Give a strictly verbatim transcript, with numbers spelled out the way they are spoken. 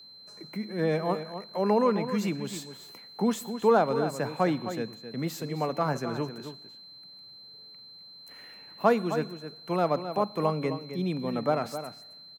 on, on oluline küsimus, kust tulevad üldse haigused ja mis on Jumala tahe selle suhtes. Haigused tulevad patulangenud inimkonna pärast.